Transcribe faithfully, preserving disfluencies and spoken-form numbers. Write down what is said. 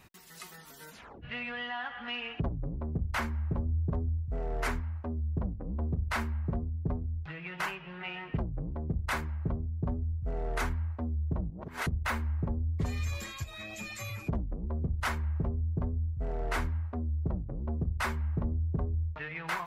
Do you love me? Do you need me? Do you want